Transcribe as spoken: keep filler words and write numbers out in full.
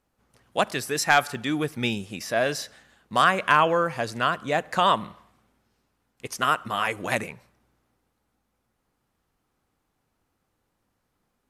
"What does this have to do with me?" he says. "My hour has not yet come. It's not my wedding."